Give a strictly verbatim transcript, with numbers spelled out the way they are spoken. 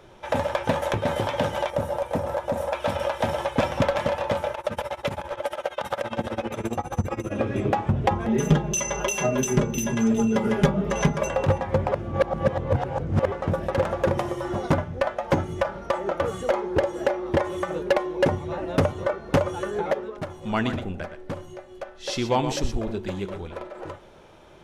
മണിക്കുണ്ടൻ, ശിവാംശുഭൂത തെയ്യക്കോലം.